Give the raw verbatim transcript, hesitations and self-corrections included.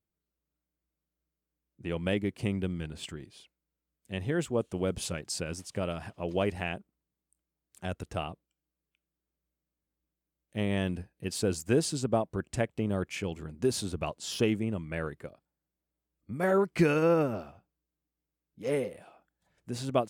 The Omega Kingdom Ministries. And here's what the website says. It's got a, a white hat at the top. And it says, this is about protecting our children. This is about saving America. America! Yeah! This is about